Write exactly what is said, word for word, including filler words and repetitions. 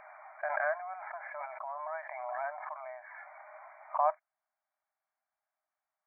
An annual festival commemorating Rand Furley's heart